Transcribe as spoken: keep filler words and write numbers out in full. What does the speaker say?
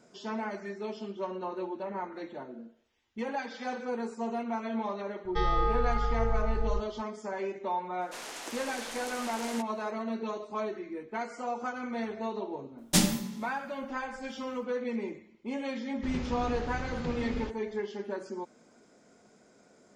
داشتن عزیزاشون جان داده بودن حمله کردن. یه لشکر فرستادن برای مادر پویا، یه لشکر برای داداشم سعید دانور، یه لشکرم برای مادران دادخواه دیگه. دست آخرم مرداد رو بردن. مردم ترسشون رو ببینید. این رژیم بیچاره تر از اونیه که فکرشو کسی بود.